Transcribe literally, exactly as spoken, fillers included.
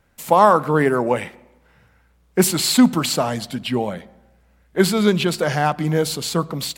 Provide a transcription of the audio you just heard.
Far greater way. It's a supersized joy. This isn't just a happiness, a circumstance.